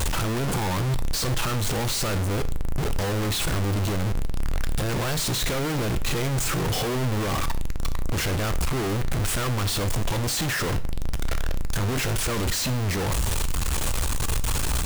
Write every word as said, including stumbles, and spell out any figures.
I went on, sometimes lost sight of it, but always found it again, and at last discovered that it came through a hole in the rock, which I got through, and found myself upon the seashore, at which I felt exceeding joy.